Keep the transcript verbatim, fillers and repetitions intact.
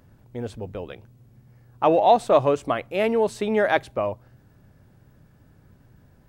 Municipal Building. I will also host my annual Senior Expo